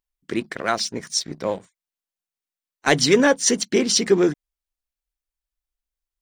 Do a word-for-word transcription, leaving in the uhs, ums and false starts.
прекрасных цветов. А двенадцать персиковых